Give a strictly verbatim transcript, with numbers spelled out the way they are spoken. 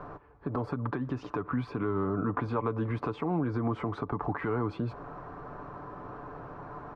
Et dans cette bouteille, qu'est-ce qui t'a plu? C'est le, le plaisir de la dégustation ou les émotions que ça peut procurer aussi?